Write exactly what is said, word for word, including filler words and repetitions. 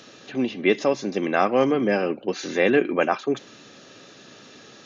Im eigentümlichen Wirtshaus sind Seminarräume, mehrere große Säle, Übernachtungsräume